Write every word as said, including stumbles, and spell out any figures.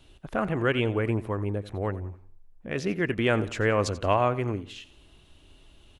I found him ready and waiting for me next morning, as eager to be on the trail as a dog in leash.